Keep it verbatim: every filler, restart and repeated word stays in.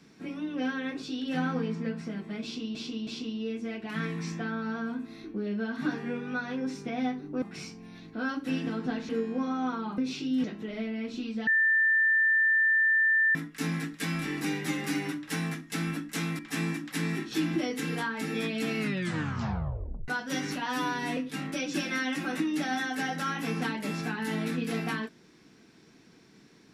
And she always looks up as she, she, she is a gangster with a hundred mile stare. Her feet don't touch the wall. She's a player, she's a she plays lightning above the sky, dishing out a thunder of a god inside the sky. She's a gangster.